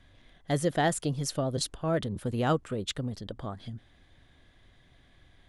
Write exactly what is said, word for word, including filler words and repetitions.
as if asking his father's pardon for the outrage committed upon him.